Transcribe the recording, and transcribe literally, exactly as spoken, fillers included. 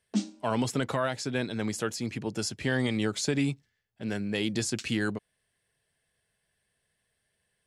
are almost in a car accident, and then we start seeing people disappearing in New York City, and then they disappear.